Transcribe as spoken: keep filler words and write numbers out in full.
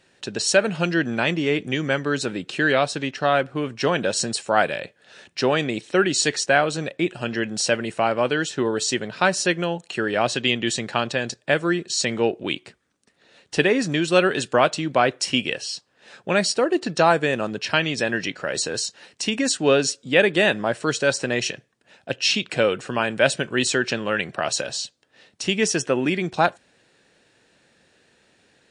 to the seven hundred ninety-eight new members of the Curiosity Tribe who have joined us since Friday. Join the thirty-six thousand eight hundred seventy-five others who are receiving high-signal, curiosity-inducing content every single week. Today's newsletter is brought to you by Tegus. When I started to dive in on the Chinese energy crisis, Tegus was, yet again, my first destination, a cheat code for my investment research and learning process. Tegus is the leading platform